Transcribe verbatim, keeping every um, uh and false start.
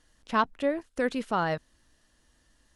Chapter thirty-five.